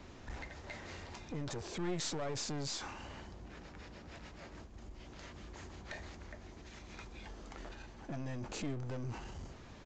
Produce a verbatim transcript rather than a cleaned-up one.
into three slices and then cube them